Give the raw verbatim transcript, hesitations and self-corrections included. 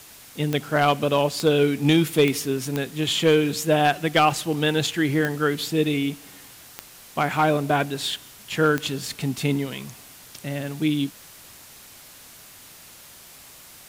in the crowd, but also new faces. And it just shows that the gospel ministry here in Grove City by Highland Baptist Church is continuing. And we